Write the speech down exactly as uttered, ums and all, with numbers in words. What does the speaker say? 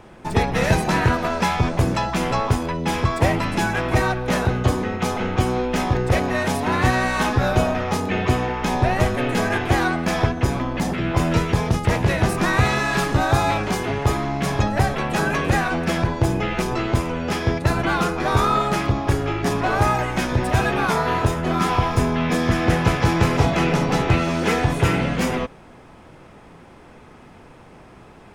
Take this hammer, take it to the captain. Take this hammer, take it to the captain. Take this hammer, take it to the captain. Tell him I'm gone, oh, you can tell him I'm gone. Yes.